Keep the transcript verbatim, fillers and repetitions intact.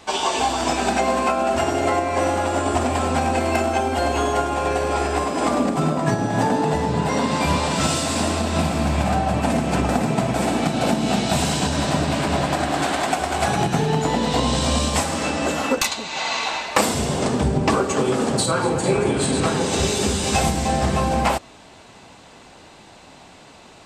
Simultaneous.